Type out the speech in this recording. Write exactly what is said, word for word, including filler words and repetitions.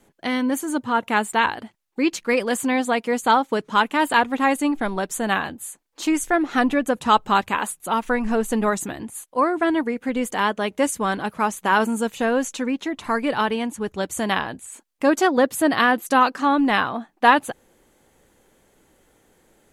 And this is a podcast ad. Reach great listeners like yourself with podcast advertising from Libsyn Ads. Choose from hundreds of top podcasts offering host endorsements, or run a reproduced ad like this one across thousands of shows to reach your target audience with Libsyn Ads. Go to libsyn ads dot com now. That's